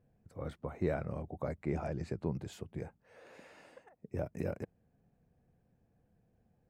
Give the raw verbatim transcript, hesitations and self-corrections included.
Olisipa hienoa, kun kaikki ihailisi ja tuntisi sut. Ja, ja, ja,